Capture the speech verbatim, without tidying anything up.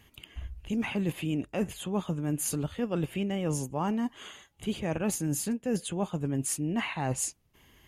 Timeḥlfin ad ttwaxedment s lxiḍ, lfina iẓḍan tikerras-nsent ad ttwaxedment s nnḥas.